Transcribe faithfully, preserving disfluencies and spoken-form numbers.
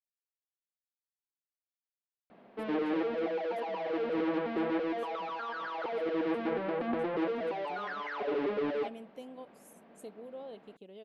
También tengo seguro de que quiero llegar